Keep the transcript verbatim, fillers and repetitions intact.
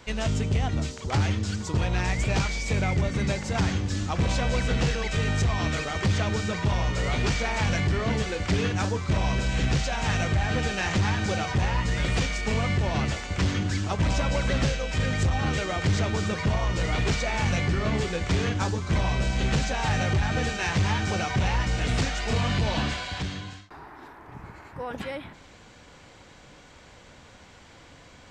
Up together, right? So when I asked her out, she said I wasn't that type. I wish I was a little bit taller. I wish I was a baller. I wish I had a girl who looked good, I would call her. Wish I had a rabbit in a hat with a bat and a six-four parlor. I wish I was a little bit taller. I wish I was a baller. I wish I had a girl who looked good, I would call her. Wish I had a rabbit in a hat with a bat and a six-four parlor. Go on, Jay.